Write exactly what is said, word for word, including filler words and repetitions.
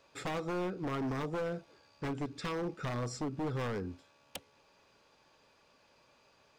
father, my mother, and the town castle behind.